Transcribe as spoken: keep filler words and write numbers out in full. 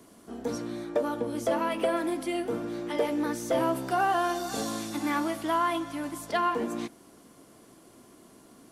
What was I gonna do? I let myself go, and now we're flying through the stars.